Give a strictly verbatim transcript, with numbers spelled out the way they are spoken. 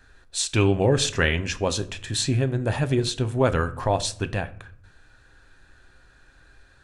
Still more strange was it to see him in the heaviest of weather cross the deck.